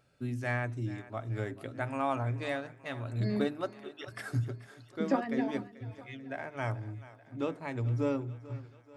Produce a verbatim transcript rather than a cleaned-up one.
Chui ra thì mọi người kiểu đang lo lắng cho em đấy, em mọi người Ừ. quên mất cái việc quên mất Cho ăn cái việc cho. em đã làm đốt hai đống rơm.